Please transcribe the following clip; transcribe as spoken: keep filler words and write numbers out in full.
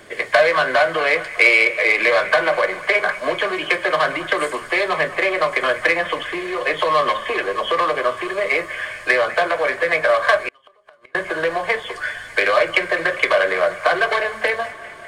Se está demandando es eh, eh, levantar la cuarentena. Muchos dirigentes nos han dicho lo que ustedes nos entreguen, aunque nos entreguen subsidio, eso no nos sirve. Nosotros lo que nos sirve es levantar la cuarentena y trabajar. Y nosotros también entendemos eso. Pero hay que entender que para levantar la cuarentena